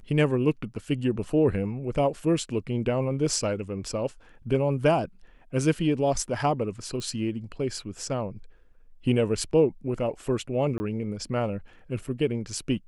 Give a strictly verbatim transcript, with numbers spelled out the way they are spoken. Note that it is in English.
He never looked at the figure before him without first looking down on this side of himself, then on that, as if he had lost the habit of associating place with sound. He never spoke without first wandering in this manner and forgetting to speak.